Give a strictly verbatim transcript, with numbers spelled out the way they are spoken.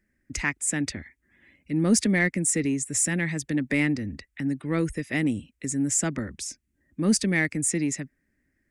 Intact center. In most American cities, the center has been abandoned, and the growth, if any, is in the suburbs. Most American cities have